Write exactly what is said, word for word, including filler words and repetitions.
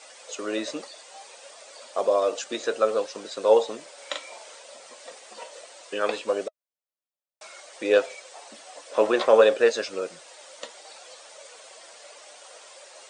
zu releasen. Aber das Spiel ist jetzt langsam schon ein bisschen draußen. Wir haben sich mal gedacht, wir probieren es mal bei den PlayStation-Leuten.